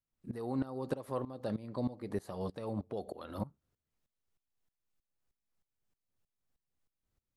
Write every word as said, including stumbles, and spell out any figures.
de una u otra forma también como que te sabotea un poco, ¿no?